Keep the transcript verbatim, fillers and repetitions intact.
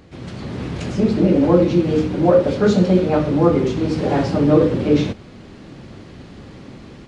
It seems to me the mortgagee needs, the, mor the person taking out the mortgage needs to have some notification.